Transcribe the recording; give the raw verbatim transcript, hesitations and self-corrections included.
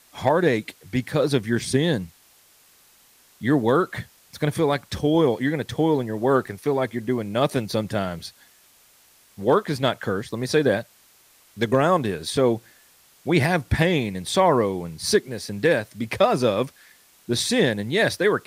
heartache because of your sin. Your work, it's going to feel like toil. You're going to toil in your work and feel like you're doing nothing sometimes. Work is not cursed. Let me say that. The ground is. So we have pain and sorrow and sickness and death because of the sin. And yes, they were